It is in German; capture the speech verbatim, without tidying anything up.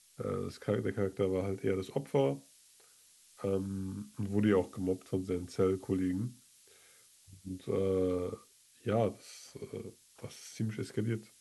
Äh, das Char der Charakter war halt eher das Opfer, ähm, und wurde ja auch gemobbt von seinen Zellkollegen. Und äh, ja, das, äh, das ist ziemlich eskaliert.